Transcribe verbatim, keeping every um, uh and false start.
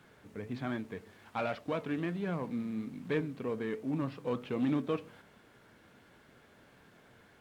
Precisamente a las cuatro y media, dentro de unos ocho minutos,